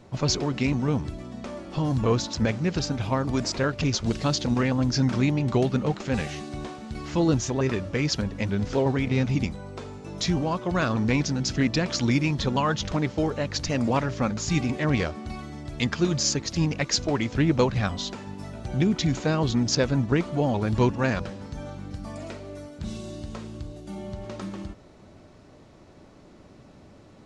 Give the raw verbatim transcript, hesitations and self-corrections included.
office or game room. Home boasts magnificent hardwood staircase with custom railings and gleaming golden oak finish. Full insulated basement and in-floor radiant heating. Two walk-around maintenance-free decks leading to large twenty-four by ten waterfront seating area. Includes sixteen by forty-three boathouse. New two thousand seven brick wall and boat ramp.